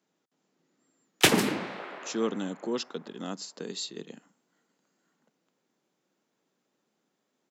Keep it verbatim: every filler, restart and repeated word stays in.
черная кошка тринадцатая серия